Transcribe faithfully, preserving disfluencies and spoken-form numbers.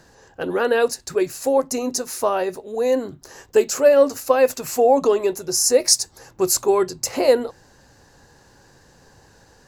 and ran out to a fourteen to five win. They trailed five to four going into the sixth, but scored ten